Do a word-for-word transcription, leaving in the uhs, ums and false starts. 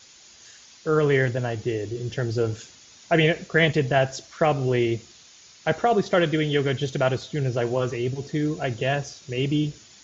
earlier than I did in terms of, I mean, granted, that's probably, I probably started doing yoga just about as soon as I was able to, I guess, maybe.